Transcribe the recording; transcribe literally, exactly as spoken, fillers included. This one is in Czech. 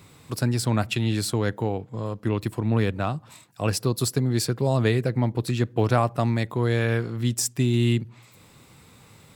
procenti jsou nadšení, že jsou jako piloti Formule jedna, ale z toho, co jste mi vysvětloval vy, tak mám pocit, že pořád tam jako je víc ty